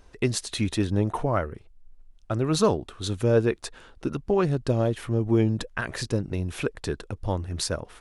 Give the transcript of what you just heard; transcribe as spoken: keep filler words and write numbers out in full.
instituted an inquiry, and the result was a verdict that the boy had died from a wound accidentally inflicted upon himself.